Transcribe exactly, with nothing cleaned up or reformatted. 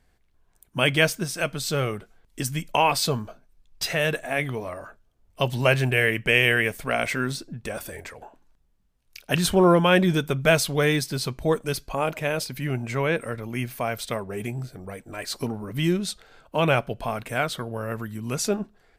My guest this episode is the awesome Ted Aguilar of legendary Bay Area thrashers Death Angel. I just want to remind you that the best ways to support this podcast, if you enjoy it, are to leave five-star ratings and write nice little reviews on Apple Podcasts or wherever you listen.